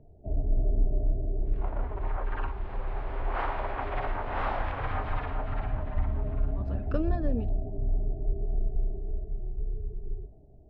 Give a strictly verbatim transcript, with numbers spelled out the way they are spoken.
맞아요. 끝맺음이